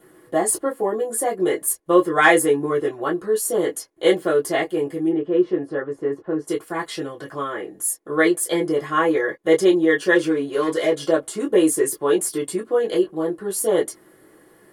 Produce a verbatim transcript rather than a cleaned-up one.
Best performing segments, both rising more than one percent. Infotech and communication services posted fractional declines. Rates ended higher. The ten-year Treasury yield edged up two basis points to two point eight one percent.